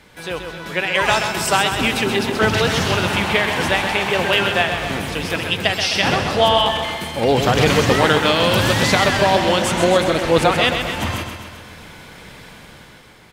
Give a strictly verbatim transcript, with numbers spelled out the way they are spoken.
So we're going to air dodge to the side due to his privilege. One of the few characters that can get away with that. So he's going to eat that Shadow Claw. Oh, trying to hit him with the Warner Nose, but the Shadow Claw once more is going to close out. And